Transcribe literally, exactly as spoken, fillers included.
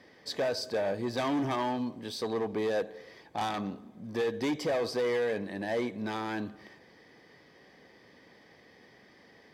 Discussed uh, his own home just a little bit. Um, the details there in, in eight and nine